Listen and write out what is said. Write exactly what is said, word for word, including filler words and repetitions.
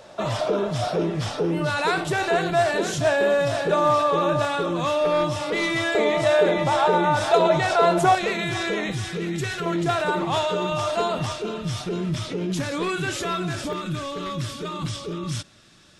منم که دل بشه دادم امیه بردای من تویی که نور کردم آقا که روز شب به پا